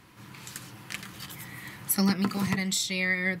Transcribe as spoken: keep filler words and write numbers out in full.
So let me go ahead and share